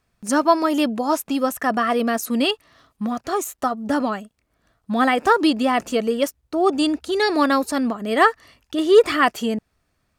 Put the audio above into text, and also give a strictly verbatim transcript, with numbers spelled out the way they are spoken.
जब मैले बस दिवसका बारेमा सुनेँ म त स्तब्ध भएँ। मलाई त विद्यार्थीहरूले यस्तो दिन किन मनाउँछन् भनेर केही थाहा थिएन।